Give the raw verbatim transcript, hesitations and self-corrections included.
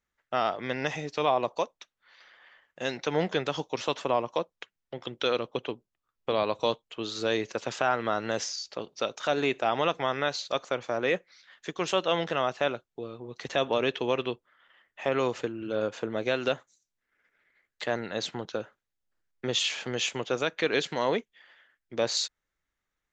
آه، من ناحية العلاقات، انت ممكن تاخد كورسات في العلاقات، ممكن تقرا كتب في العلاقات وازاي تتفاعل مع الناس، ت- ت- تخلي تعاملك مع الناس اكثر فعالية. في كورسات اه ممكن ابعتها لك، و- وكتاب قريته برضو حلو في ال- في المجال ده، كان اسمه ت... مش مش متذكر اسمه قوي، بس